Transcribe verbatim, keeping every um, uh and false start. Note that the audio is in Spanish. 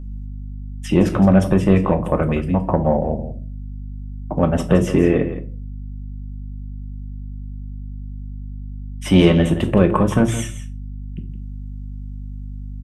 Sí, es como una especie de conformismo, como, como una especie de... Sí, en ese tipo de cosas,